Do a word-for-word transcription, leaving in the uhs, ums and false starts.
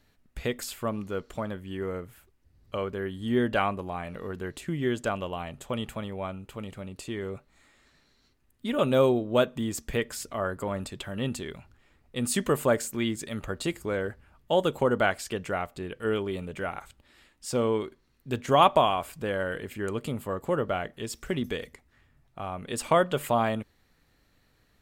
picks from the point of view of, oh, they're a year down the line or they're two years down the line, twenty twenty-one, twenty twenty-two, you don't know what these picks are going to turn into. In Superflex leagues in particular, all the quarterbacks get drafted early in the draft. So the drop-off there, if you're looking for a quarterback, is pretty big. Um, it's hard to find